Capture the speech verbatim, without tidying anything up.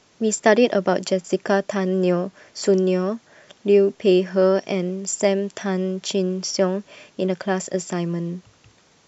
we studied about Jessica Tan Neo Soon Neo, Liu Peihe and Sam Tan Chin Siong in the class assignment